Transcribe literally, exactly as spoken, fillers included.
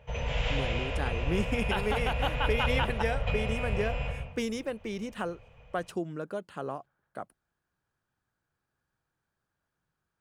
เหมือนรู้ใจมีมีปีนี้มันเยอะปีนี้มันเยอะปีนี้เป็นปีที่ประชุมแล้วก็ทะเลาะกับ